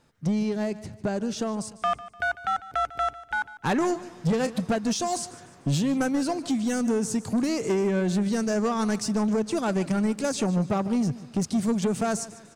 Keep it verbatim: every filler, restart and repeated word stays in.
Direct, pas de chance. Allô? Direct, pas de chance? J'ai ma maison qui vient de s'écrouler et euh, je viens d'avoir un accident de voiture avec un éclat sur mon pare-brise. Qu'est-ce qu'il faut que je fasse?